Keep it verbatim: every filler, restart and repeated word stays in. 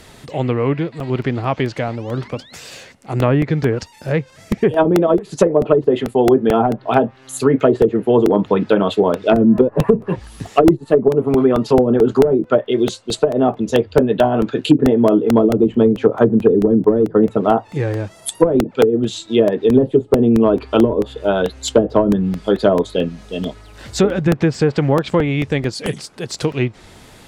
on the road, that would have been the happiest guy in the world. But and now you can do it, eh? Yeah, I mean, I used to take my PlayStation four with me. I had I had three PlayStation fours at one point. Don't ask why. Um, but I used to take one of them with me on tour, and it was great. But it was the setting up and take, putting it down and put, keeping it in my in my luggage, making sure, hoping that it won't break or anything like that. Yeah, yeah. It's great, but it was yeah. Unless you're spending like a lot of uh, spare time in hotels, then they're not. So the the system works for you. You think it's it's it's totally